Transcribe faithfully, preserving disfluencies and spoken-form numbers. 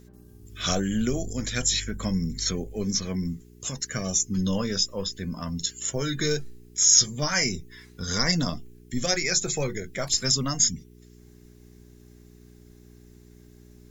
Hallo und herzlich willkommen zu unserem Podcast Neues aus dem Amt, Folge zwei. Rainer, wie war die erste Folge? Gab es Resonanzen?